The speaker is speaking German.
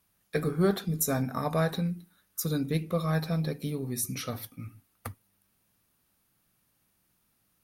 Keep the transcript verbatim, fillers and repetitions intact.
Er gehört mit seinen Arbeiten zu den Wegbereitern der Geowissenschaften.